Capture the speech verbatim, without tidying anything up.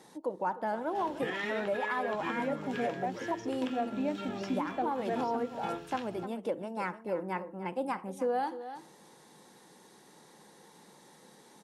Cũng quá trớn đúng không? Thì hồi đấy idol ai đó cũng kiểu mình khóc đi dáng qua vậy thôi. Xong rồi tự nhiên kiểu nghe nhạc kiểu nhạc này cái nhạc ngày xưa á.